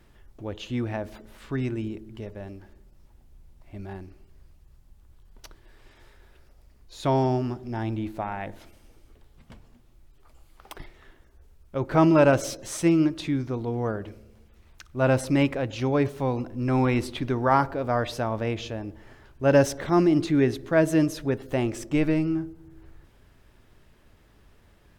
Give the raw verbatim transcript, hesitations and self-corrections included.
which you have freely given. Amen. Psalm ninety-five. O come, let us sing to the Lord. Let us make a joyful noise to the rock of our salvation. Let us come into his presence with thanksgiving.